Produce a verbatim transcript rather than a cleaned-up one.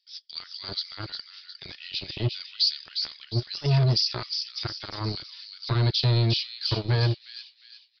Black Lives Matter and the Asian hate that we're seeing right now, like really heavy stuff. Tack that on with climate change, COVID,